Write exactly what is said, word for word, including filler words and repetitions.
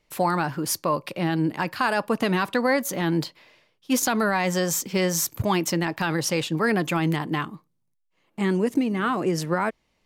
Forma who spoke. And I caught up with him afterwards, and he summarizes his points in that conversation. We're going to join that now. And with me now is Rod.